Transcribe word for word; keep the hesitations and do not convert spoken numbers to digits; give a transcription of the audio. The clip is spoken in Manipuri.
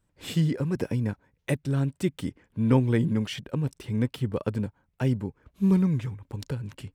ꯍꯤ ꯑꯃꯗ ꯑꯩꯅ ꯑꯦꯠꯂꯥꯟꯇꯤꯛꯀꯤ ꯅꯣꯡꯂꯩ-ꯅꯨꯡꯁꯤꯠ ꯑꯃ ꯊꯦꯡꯅꯈꯤꯕ ꯑꯗꯨꯅ ꯑꯩꯕꯨ ꯃꯅꯨꯡ ꯌꯧꯅ ꯄꯪꯊꯍꯟꯈꯤ꯫